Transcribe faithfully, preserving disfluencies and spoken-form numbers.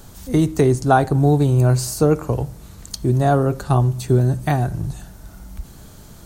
It is like moving in a circle. You never come to an end.